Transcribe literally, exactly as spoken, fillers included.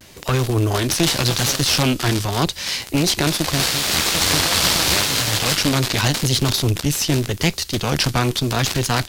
Euro neunzig, also das ist schon ein Wort. Nicht ganz so konkret. Bei der Deutschen Bank, die halten sich noch so ein bisschen bedeckt. Die Deutsche Bank zum Beispiel sagt,